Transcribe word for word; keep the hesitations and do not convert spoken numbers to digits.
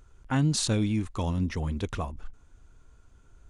And so you've gone and joined a club.